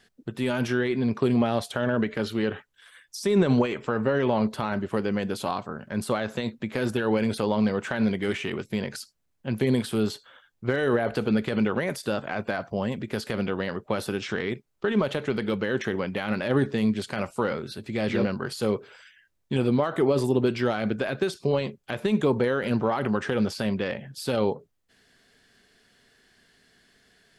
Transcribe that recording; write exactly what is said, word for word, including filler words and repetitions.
with DeAndre Ayton, including Miles Turner, because we had seen them wait for a very long time before they made this offer. And so I think because they were waiting so long, they were trying to negotiate with Phoenix. And Phoenix was very wrapped up in the Kevin Durant stuff at that point because Kevin Durant requested a trade pretty much after the Gobert trade went down and everything just kind of froze, if you guys yep. remember. So, you know, the market was a little bit dry, but at this point, I think Gobert and Brogdon were traded on the same day. So